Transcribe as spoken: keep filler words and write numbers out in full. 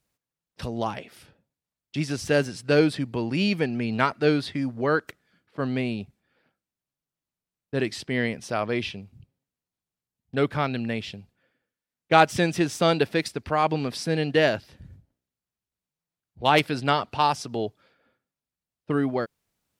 to life. Jesus says it's those who believe in me, not those who work for me, that experience salvation. No condemnation. God sends His Son to fix the problem of sin and death. Life is not possible through work.